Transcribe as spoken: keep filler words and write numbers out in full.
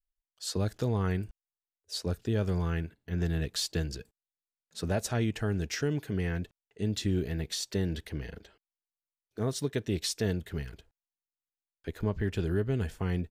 select the line, select the other line, and then it extends it. So that's how you turn the trim command into an extend command. Now let's look at the extend command. If I come up here to the ribbon, I find